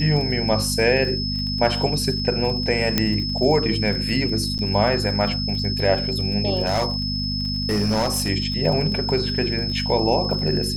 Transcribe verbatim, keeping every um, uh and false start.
filme, uma série, mas como se tra- não tem ali cores, né, vivas e tudo mais, é mais como se, entre aspas, o mundo Sim. real, ele não assiste. E a única coisa que às vezes a gente coloca para ele assistir